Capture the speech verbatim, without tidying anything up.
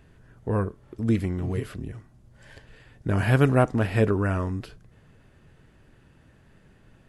or leaving away from you. Now, I haven't wrapped my head around